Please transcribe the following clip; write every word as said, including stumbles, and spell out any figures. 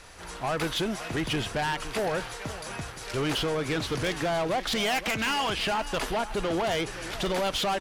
Arvidsson reaches back fourth, doing so against the big guy Alexiak, and now a shot deflected away to the left side.